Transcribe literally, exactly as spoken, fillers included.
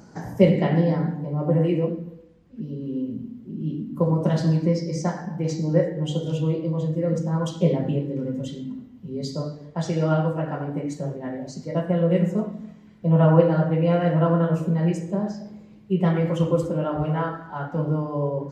cercanía que no ha perdido y, y cómo transmites esa desnudez. Nosotros hoy hemos sentido que estábamos en la piel de Lorenzo Silva y esto ha sido algo francamente extraordinario. Así que gracias, Lorenzo, enhorabuena a la premiada, enhorabuena a los finalistas y también, por supuesto, enhorabuena a todo